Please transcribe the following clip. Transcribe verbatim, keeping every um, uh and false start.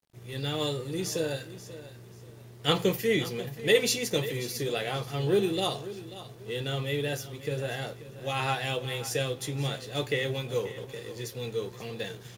You know, Lisa, I'm confused, man. Maybe she's confused too. Like I'm, I'm really lost. You know, maybe that's because of why her album ain't sell too much. Okay, it won't go. Okay, it just won't go. Calm down.